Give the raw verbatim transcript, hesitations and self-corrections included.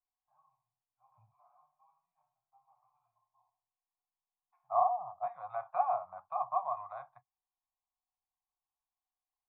اه ايوه، لعبتها لعبتها طبعا ولعبت.